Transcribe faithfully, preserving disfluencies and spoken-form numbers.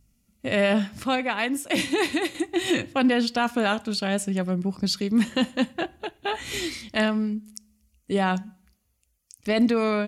Äh, Folge eins von der Staffel. Ach du Scheiße, ich habe ein Buch geschrieben. ähm, ja, wenn du